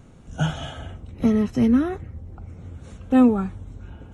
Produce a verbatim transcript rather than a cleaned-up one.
And if they're not, then what?